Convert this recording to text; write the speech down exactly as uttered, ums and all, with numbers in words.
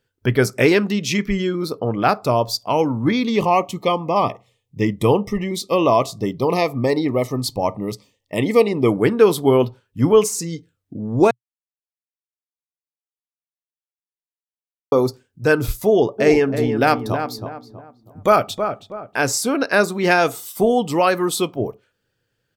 Because A M D G P Us on laptops are really hard to come by. They don't produce a lot, they don't have many reference partners, and even in the Windows world, you will see way than full A M D laptops. But, as soon as we have full driver support,